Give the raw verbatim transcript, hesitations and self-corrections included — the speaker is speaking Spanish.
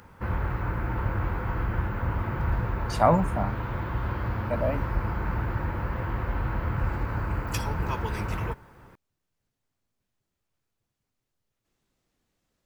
Chauza. Caray. 처음 가보는 길로